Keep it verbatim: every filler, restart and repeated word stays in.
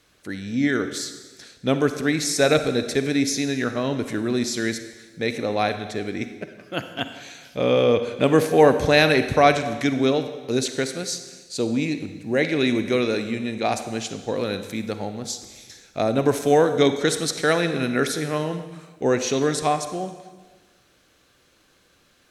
for years. Number three, set up a nativity scene in your home. If you're really serious, make it a live nativity. uh, number four, plan a project of goodwill this Christmas. So we regularly would go to the Union Gospel Mission in Portland and feed the homeless. Uh, number four, go Christmas caroling in a nursing home or a children's hospital.